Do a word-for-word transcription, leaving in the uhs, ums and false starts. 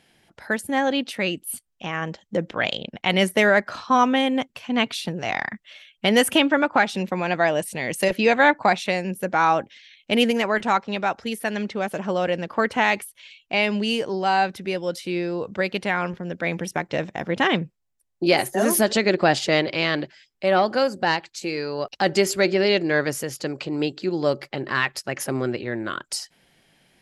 personality traits and the brain. And is there a common connection there? And this came from a question from one of our listeners. So if you ever have questions about anything that we're talking about, please send them to us at hello in the cortex. And we love to be able to break it down from the brain perspective every time. Yes, this is such a good question. And it all goes back to a dysregulated nervous system can make you look and act like someone that you're not.